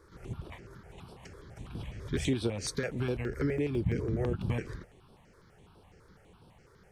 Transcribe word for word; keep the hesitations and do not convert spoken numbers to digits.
Just use a step bit, or I mean any bit will work, but